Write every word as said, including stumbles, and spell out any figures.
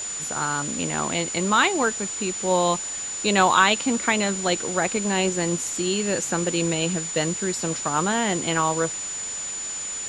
Um, you know, in, in my work with people, you know, I can kind of like recognize and see that somebody may have been through some trauma, and, and I'll ref-